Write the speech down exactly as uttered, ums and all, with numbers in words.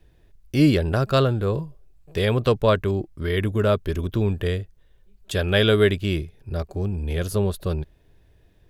ఈ ఎండాకాలంలో తేమతో పాటు వేడి కూడా పెరుగుతూ ఉంటే చెన్నైలో వేడికి నాకు నీరసం వస్తోంది.